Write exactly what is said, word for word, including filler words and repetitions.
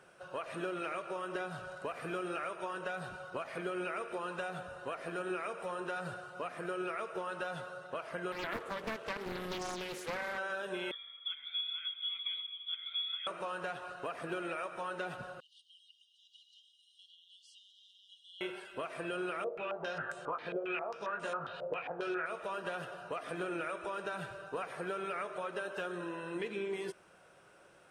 واحلل عقدة واحلل عقدة واحلل عقدة واحلل عقدة واحلل عقدة واحلل عقدة من لساني عقدة واحلل عقدة واحلل عقدة واحلل عقدة واحلل عقدة واحلل عقدة واحلل عقدة من لساني